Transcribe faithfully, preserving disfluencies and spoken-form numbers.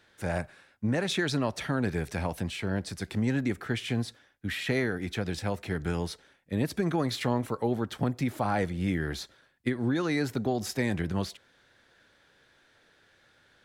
that Medi-Share is an alternative to health insurance. It's a community of Christians who share each other's healthcare bills, and it's been going strong for over twenty-five years. It really is the gold standard, the most